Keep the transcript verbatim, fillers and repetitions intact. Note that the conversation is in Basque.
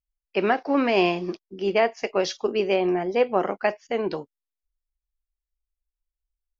Emakumeen gidatzeko eskubideen alde borrokatzen du.